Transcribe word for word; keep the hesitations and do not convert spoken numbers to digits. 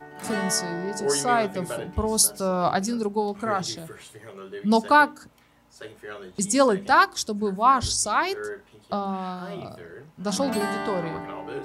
этих сайтов просто один другого краше. Но как сделать так, чтобы ваш сайт э, дошел до аудитории?